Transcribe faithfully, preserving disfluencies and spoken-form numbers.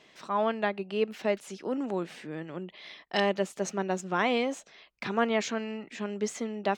Frauen da gegebenenfalls sich unwohl fühlen. Und äh, dass, dass man das weiß, kann man ja schon, schon ein bisschen dafür